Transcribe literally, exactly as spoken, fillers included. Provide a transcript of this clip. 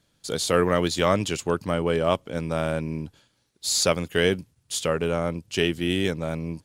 So I started when I was young, just worked my way up, and then seventh grade started on J V, and then